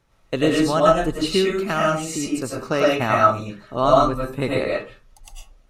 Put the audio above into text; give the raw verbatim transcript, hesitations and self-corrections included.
It is one of the two county seats of Clay County, along with Piggott.